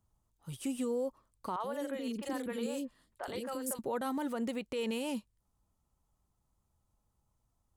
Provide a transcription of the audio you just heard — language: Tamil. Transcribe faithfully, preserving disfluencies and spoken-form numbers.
ஐயோ, காவலர்கள் இருக்கிறார்களே, தலைக்கவசம் போடாமல் வந்து விட்டேனே.